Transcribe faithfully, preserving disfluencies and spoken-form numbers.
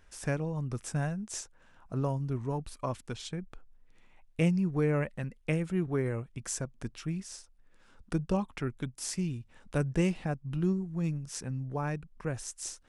settle on the sands, along the ropes of the ship, anywhere and everywhere except the trees, the doctor could see that they had blue wings and wide breasts